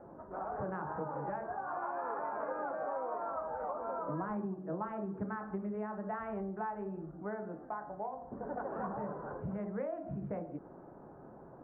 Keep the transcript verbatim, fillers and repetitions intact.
Enough, Super Joe. The lady, the lady come up to me the other day and bloody, wherever the fuck it was, she said, Red, she said,